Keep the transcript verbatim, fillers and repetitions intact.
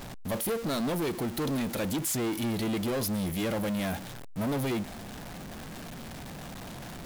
В ответ на новые культурные традиции и религиозные верования, на новые